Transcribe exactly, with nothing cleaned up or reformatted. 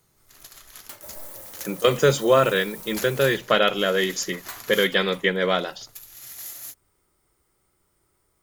Entonces Warren intenta dispararle a Daisy, pero ya no tiene balas.